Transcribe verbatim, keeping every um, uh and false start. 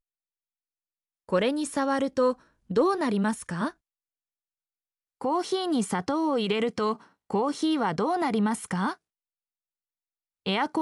これに触るとどうなりますか？コーヒーに砂糖を入れるとコーヒーはどうなりますか？エアコン